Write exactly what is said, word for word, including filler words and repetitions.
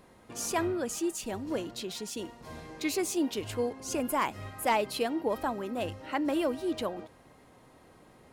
湘鄂西前委指示信。指示信指出，现在在全国范围内还没有一种